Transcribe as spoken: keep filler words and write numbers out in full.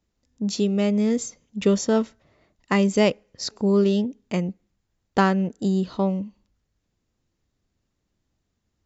Jimenez Joseph Isaac Schooling and Tan Yee Hong